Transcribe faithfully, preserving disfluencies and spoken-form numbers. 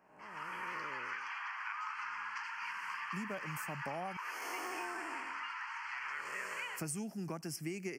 Lieber im Verborgenen versuchen, Gottes Wege